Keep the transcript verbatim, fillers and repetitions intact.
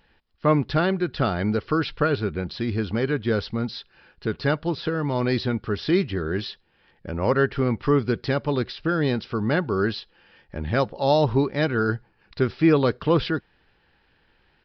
From time to time, the First Presidency has made adjustments to temple ceremonies and procedures in order to improve the temple experience for members and help all who enter to feel a closer